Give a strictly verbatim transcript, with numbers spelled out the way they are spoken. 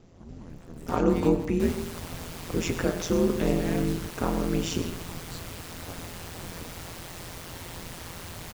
Alu gobi, kushikatsu, and kamameshi.